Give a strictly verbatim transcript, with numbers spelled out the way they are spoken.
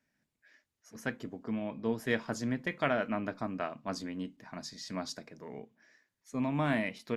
そう、さっき僕も同棲始めてからなんだかんだ真面目にって話しましたけど、その前一